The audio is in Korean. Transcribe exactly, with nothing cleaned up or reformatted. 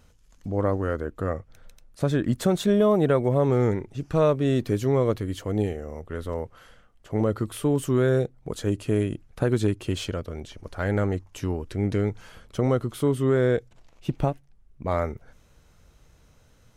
뭐라고 해야 될까? 사실 이천칠 년이라고 하면 힙합이 대중화가 되기 전이에요. 그래서 정말 극소수의 뭐 제이케이, 타이거 제이케이씨라든지 뭐 다이나믹 듀오 등등 정말 극소수의 힙합만